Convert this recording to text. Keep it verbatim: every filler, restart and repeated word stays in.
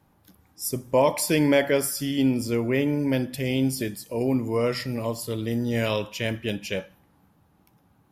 The boxing magazine "The Ring" maintains its own version of the Lineal Championship.